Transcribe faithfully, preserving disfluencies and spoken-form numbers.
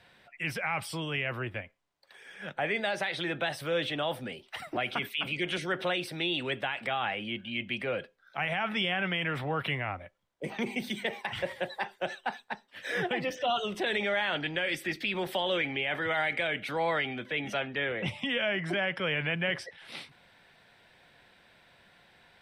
is absolutely everything. I think that's actually the best version of me. Like, if, if you could just replace me with that guy, you'd you'd be good. I have the animators working on it. Yeah. I just started turning around and noticed there's people following me everywhere I go, drawing the things I'm doing. Yeah, exactly. And then next...